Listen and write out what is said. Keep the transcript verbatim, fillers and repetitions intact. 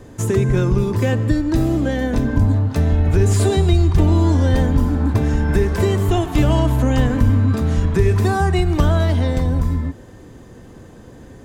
Let's take a look at the new land, the swimming pool and the teeth of your friend, the dirt in my